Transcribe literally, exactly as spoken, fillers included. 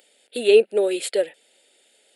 He ain't no Easter.